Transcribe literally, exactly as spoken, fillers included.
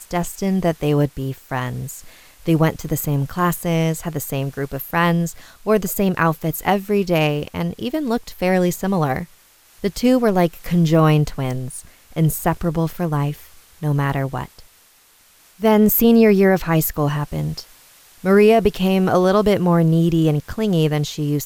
destined that they would be friends. They went to the same classes, had the same group of friends, wore the same outfits every day, and even looked fairly similar. The two were like conjoined twins, inseparable for life, no matter what. Then senior year of high school happened. Maria became a little bit more needy and clingy than she used